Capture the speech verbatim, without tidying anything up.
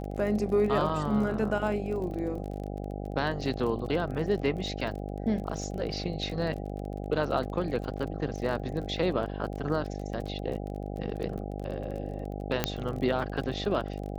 Bence böyle Aa. akşamlarda daha iyi oluyor. Bence de olur. Ya meze demişken Hı. aslında işin içine biraz alkol de katabiliriz. Ya bizim şey var, hatırlarsın sen işte e, benim e, Bensu'nun bir arkadaşı var.